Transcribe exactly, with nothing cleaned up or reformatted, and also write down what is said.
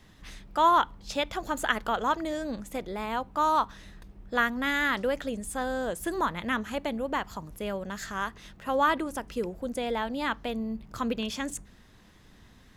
ก็เช็ดทำความสะอาดก่อนรอบนึงเสร็จแล้วก็ล้างหน้าด้วยคลีนเซอร์ซึ่งหมอแนะนำให้เป็นรูปแบบของเจลนะคะเพราะว่าดูจากผิวคุณเจแล้วเนี่ยเป็นคอมบิเนชั่น